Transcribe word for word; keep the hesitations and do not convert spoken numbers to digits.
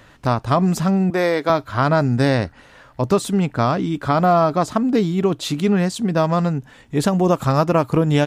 자, 다음 상대가 가나인데 어떻습니까? 이 가나가 삼 대 이로 지기는 했습니다만은 예상보다 강하더라 그런 이야기